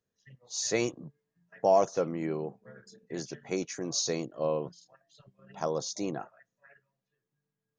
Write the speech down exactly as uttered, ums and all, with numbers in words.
Saint Bartholomew is the patron saint of Palestrina.